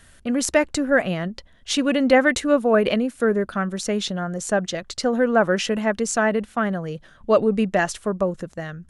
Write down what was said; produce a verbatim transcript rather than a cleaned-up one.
In respect to her aunt, she would endeavor to avoid any further conversation on the subject till her lover should have decided finally what would be best for both of them.